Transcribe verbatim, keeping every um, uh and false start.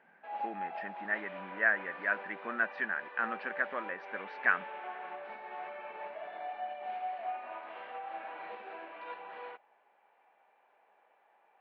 Come centinaia di migliaia di altri connazionali hanno cercato all'estero scampo.